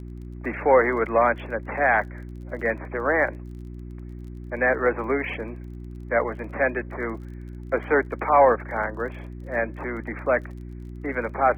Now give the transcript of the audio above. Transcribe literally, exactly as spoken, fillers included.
before he would launch an attack against Iran. And that resolution that was intended to assert the power of Congress and to deflect even a